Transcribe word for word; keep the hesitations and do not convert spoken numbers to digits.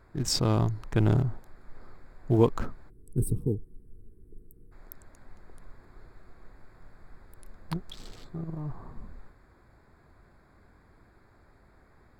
it's uh, gonna work as a whole. Oops. Uh,